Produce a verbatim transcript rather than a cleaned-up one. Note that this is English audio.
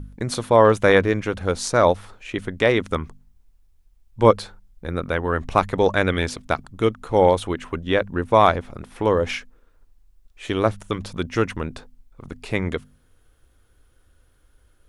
Insofar as they had injured herself, she forgave them. But, in that they were implacable enemies of that good cause which would yet revive and flourish, she left them to the judgment of the King of